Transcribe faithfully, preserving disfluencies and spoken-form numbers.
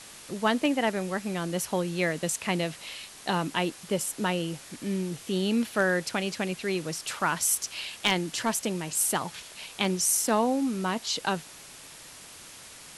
one thing that I've been working on this whole year, this kind of Um, I this my mm, theme for twenty twenty-three was trust and trusting myself. And so much of